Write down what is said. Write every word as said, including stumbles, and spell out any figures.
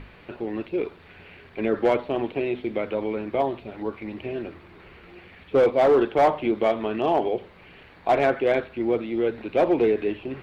in the two. And they're bought simultaneously by Doubleday and Ballantine, working in tandem. So if I were to talk to you about my novel, I'd have to ask you whether you read the Doubleday edition